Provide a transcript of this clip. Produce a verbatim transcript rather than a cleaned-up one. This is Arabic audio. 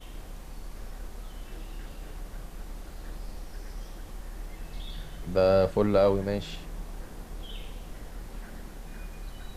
ده فل قوي، ماشي.